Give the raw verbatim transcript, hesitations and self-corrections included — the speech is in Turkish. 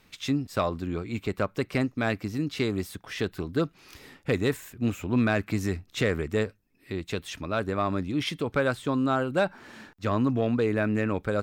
için saldırıyor. İlk etapta kent merkezinin çevresi kuşatıldı. Hedef Musul'un merkezi. Çevrede çatışmalar devam ediyor. IŞİD operasyonlarda canlı bomba eylemlerine, operasyon